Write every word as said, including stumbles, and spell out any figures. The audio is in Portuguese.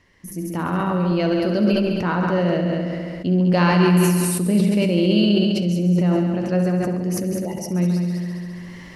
e tal, e ela é toda ambientada em lugares super diferentes, então, para trazer um pouco desse universo mais